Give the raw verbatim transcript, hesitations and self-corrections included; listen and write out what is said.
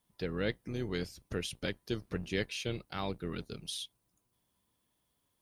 Directly with perspective projection algorithms.